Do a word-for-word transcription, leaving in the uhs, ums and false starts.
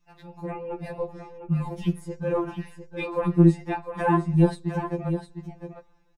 Ancora non abbiamo notizie, però notizie, piccole curiosità, curiosità di ospiti, di ospiti.